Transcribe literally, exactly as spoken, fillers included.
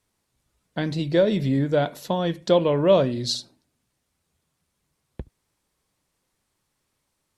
And he gave you that five dollar raise.